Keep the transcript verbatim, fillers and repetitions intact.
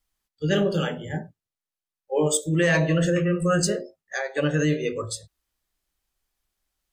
তোদের মতো নাকি? হ্যাঁ, ও স্কুলে একজনের সাথে প্রেম করেছে, একজনের সাথে বিয়ে করছে।